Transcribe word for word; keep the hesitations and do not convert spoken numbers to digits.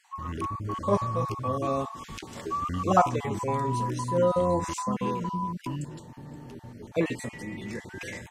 Lockdown forms are so funny. I need something to drink.